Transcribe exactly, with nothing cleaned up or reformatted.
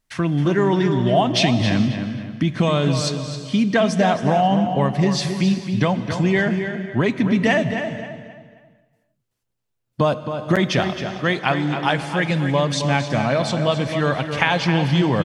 for literally launching him, because he does that wrong, or if his feet don't clear, Ray could be dead. But great job. Great. I, I friggin' love SmackDown. I also love if you're a casual viewer.